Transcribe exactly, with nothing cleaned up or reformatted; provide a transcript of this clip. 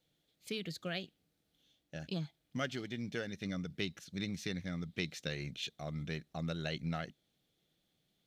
Food was great. Yeah. Yeah. Mind you, we didn't do anything on the big, we didn't see anything on the big stage on the on the late night